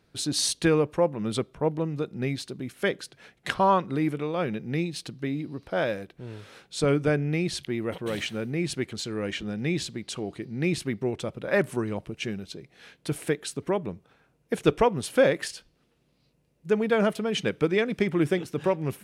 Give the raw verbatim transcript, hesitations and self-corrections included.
This is still a problem. There's a problem that needs to be fixed. Can't leave it alone. It needs to be repaired. Mm. So there needs to be reparation. There needs to be consideration. There needs to be talk. It needs to be brought up at every opportunity to fix the problem. If the problem's fixed, then we don't have to mention it. But the only people who think the problem